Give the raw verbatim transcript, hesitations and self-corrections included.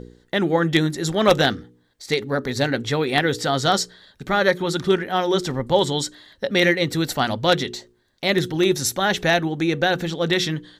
and Warren Dunes is one of them. State Representative Joey Andrews tells us the project was included on a list of proposals that made it into its final budget. Andrews believes the splash pad will be a beneficial addition